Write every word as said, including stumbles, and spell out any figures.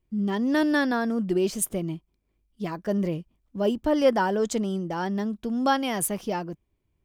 ನನ್ನನ್ನ ನಾನು ದ್ವೇಷಿಸ್ತೇನೆ ಯಾಕಂದ್ರೆ ವೈಫಲ್ಯದ್ ಆಲೋಚನೆಯಿಂದ ನಂಗ್ ತುಂಬಾನೇ ಅಸಹ್ಯ ಆಗುತ್ತೆ.